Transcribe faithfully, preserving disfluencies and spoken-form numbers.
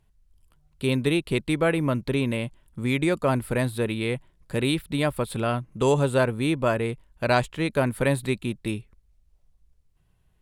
ਕੇਂਦਰੀ ਖੇਤੀਬਾੜੀ ਮੰਤਰੀ ਨੇ ਵੀਡੀਓ ਕਾਨਫ਼ਰੰਸ ਜ਼ਰੀਏ ਖ਼ਰੀਫ਼ ਦੀਆਂ ਫ਼ਸਲਾਂ ਦੋ ਹਜ਼ਾਰ ਵੀਹ ਬਾਰੇ ਰਾਸ਼ਟਰੀ ਕਾਨਫ਼ਰੰਸ ਦੀ ਕੀਤੀ